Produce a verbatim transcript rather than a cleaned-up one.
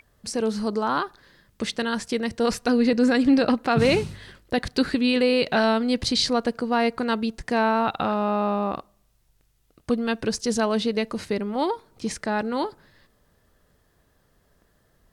se rozhodla po čtrnácti dnech toho vztahu, že jdu za ním do Opavy, tak v tu chvíli uh, mně přišla taková jako nabídka, uh, pojďme prostě založit jako firmu, tiskárnu.